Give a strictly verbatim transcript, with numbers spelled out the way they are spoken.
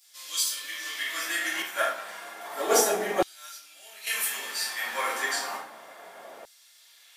Western people, because they believe that. The Western people has more influence in politics.